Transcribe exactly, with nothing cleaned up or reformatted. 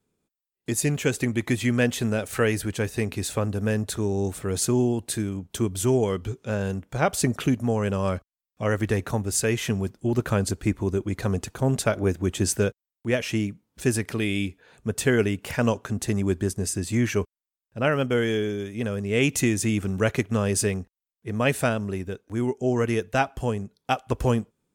It's interesting because you mentioned that phrase, which I think is fundamental for us all to to absorb and perhaps include more in our, our everyday conversation with all the kinds of people that we come into contact with, which is that we actually physically, materially cannot continue with business as usual. And I remember, uh, you know, in the eighties, even recognizing in my family that we were already at that point, at the point